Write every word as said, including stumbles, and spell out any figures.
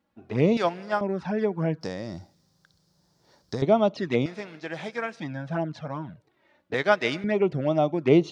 내 역량으로 살려고 할 때 내가 마치 내 인생 문제를 해결할 수 있는 사람처럼 내가 내 인맥을 동원하고 내